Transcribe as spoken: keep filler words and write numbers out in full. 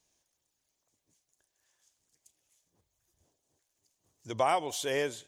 The Bible says